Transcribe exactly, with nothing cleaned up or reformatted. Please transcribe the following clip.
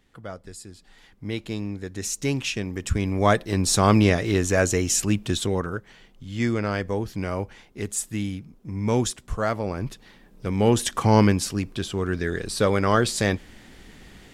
about this is making the distinction between what insomnia is as a sleep disorder. You and I both know it's the most prevalent, the most common sleep disorder there is. So in our sense,